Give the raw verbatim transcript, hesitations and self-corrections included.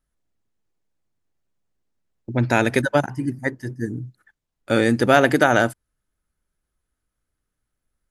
طب انت على كده بقى هتيجي في حتة ال... آه، انت بقى على كده على